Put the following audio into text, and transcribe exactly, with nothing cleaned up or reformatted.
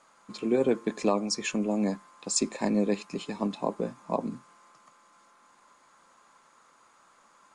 Kontrolleure beklagen sich schon lange, dass sie keine rechtliche Handhabe haben.